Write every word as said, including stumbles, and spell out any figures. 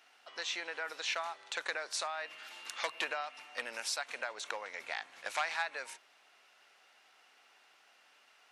This unit out of the shop, took it outside, hooked it up, and in a second I was going again. If I had to have